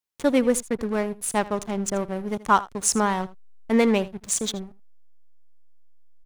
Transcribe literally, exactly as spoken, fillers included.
Tildy whispered the words several times over with a thoughtful smile, and then made her decision.